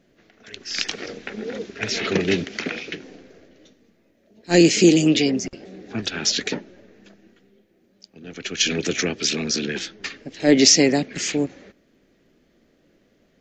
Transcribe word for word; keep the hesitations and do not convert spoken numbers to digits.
Thanks. Thanks for coming in. How are you feeling, Jamesy? Fantastic. I'll never touch another drop as long as I live. I've heard you say that before.